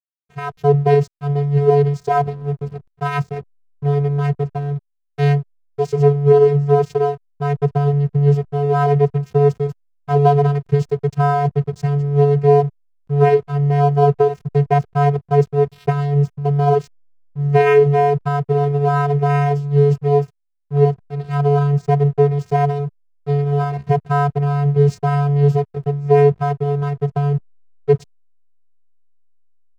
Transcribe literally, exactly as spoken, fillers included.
captured based on the U eighty-seven, which is a classic Neumann microphone. And this is a really versatile microphone. You can use it for a lot of different sources. I love it on acoustic guitar. I think it sounds really good. Great on male vocals. I think that's probably the place where it shines the most. Very, very popular. A lot of guys use this with an Avalon seven thirty-seven and a lot of hip-hop and R and B style music. It's a very popular microphone. It's